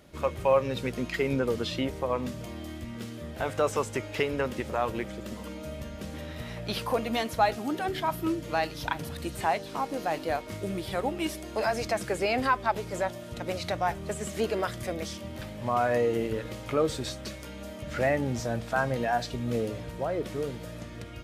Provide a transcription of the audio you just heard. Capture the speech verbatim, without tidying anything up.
gefahren ist mit den Kindern oder Skifahren. Einfach das, was die Kinder und die Frau glücklich macht. Ich konnte mir einen zweiten Hund anschaffen, weil ich einfach die Zeit habe, weil der um mich herum ist. Und als ich das gesehen habe, habe ich gesagt, da bin ich dabei. Das ist wie gemacht für mich. My closest friends and family asking me, why are you doing that?